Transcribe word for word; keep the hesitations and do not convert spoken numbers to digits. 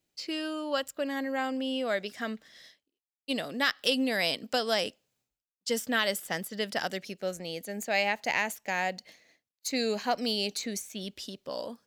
to what's going on around me, or become, you know, not ignorant, but like just not as sensitive to other people's needs. And so I have to ask God to help me to see people